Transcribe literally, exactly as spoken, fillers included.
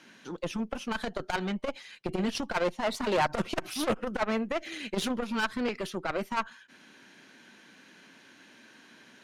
es un personaje totalmente que tiene su cabeza, es aleatoria absolutamente, es un personaje en el que su cabeza